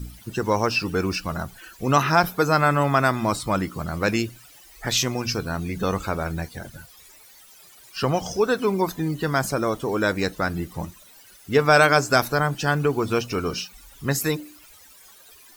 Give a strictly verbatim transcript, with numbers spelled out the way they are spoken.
که باهاش روبروش کنم، اونا حرف بزنن و منم ماسمالی کنم، ولی پشیمون شدم لیدا رو خبر نکردم. شما خودتون گفتین که مسئلات اولویت بندی کن. یه ورق از دفترم کند و گذاشت جلوش، مثل این